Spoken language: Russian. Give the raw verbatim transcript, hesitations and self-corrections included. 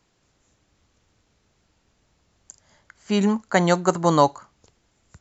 фильм конек горбунок